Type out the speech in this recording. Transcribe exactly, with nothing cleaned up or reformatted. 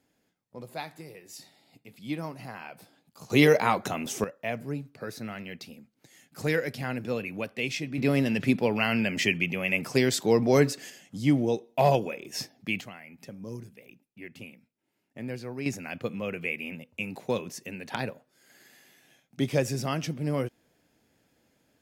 Well, the fact is, if you don't have clear outcomes for every person on your team, clear accountability, what they should be doing and the people around them should be doing, and clear scoreboards, you will always be trying to motivate your team. And there's a reason I put motivating in quotes in the title. Because as entrepreneurs,